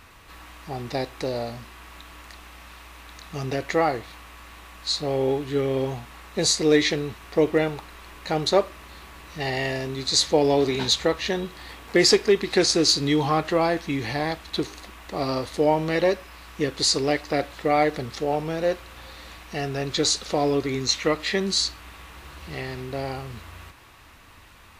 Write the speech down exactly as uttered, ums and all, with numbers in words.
on that uh, on that drive. So your installation program comes up and you just follow the instruction. Basically, because it's a new hard drive, you have to uh, format it. You have to select that drive and format it, and then just follow the instructions, and um,